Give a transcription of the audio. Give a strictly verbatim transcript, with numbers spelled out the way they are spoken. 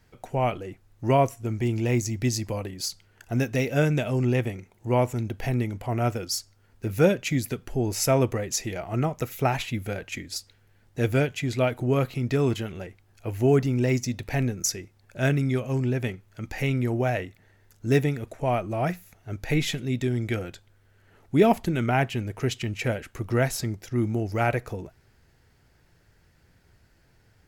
quietly, rather than being lazy busybodies, and that they earn their own living rather than depending upon others. The virtues that Paul celebrates here are not the flashy virtues. They're virtues like working diligently, avoiding lazy dependency, earning your own living and paying your way, living a quiet life and patiently doing good. We often imagine the Christian church progressing through more radical